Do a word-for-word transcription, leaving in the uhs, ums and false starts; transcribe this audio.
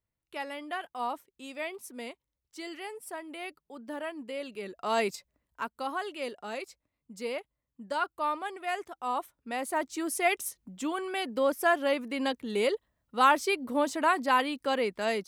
Calendar of इवेंट्समे children's सन्डेक उद्धरण देल गेल अछि आ कहल गेल अछि जे द कॉमनवेल्थ ऑफ मैसाचुसेट्स जूनमे दोसर रविदिनक लेल वार्षिक घोषणा जारी करैत अछि।